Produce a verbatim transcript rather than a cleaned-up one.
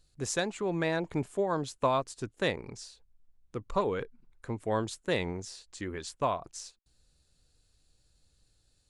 The sensual man conforms thoughts to things. The poet conforms things to his thoughts.